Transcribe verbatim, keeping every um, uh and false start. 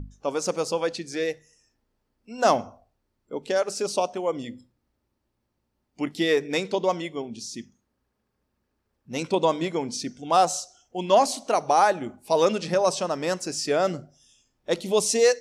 Talvez essa pessoa vai te dizer, não, eu quero ser só teu amigo. Porque nem todo amigo é um discípulo. Nem todo amigo é um discípulo, mas o nosso trabalho, falando de relacionamentos esse ano, é que você